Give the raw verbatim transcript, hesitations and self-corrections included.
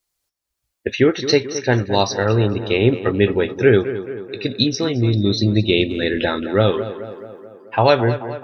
If you were to take this kind of loss early in the game or midway through, it could easily mean losing the game later down the road. However,